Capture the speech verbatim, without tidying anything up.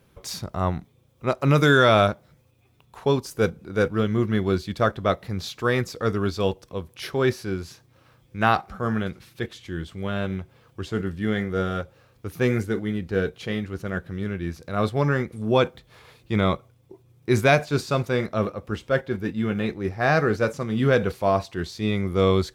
Um, another uh, quotes that, that really moved me was you talked about constraints are the result of choices, not permanent fixtures, when we're sort of viewing the the things that we need to change within our communities. And I was wondering what, you know, is that just something of a perspective that you innately had, or is that something you had to foster, seeing those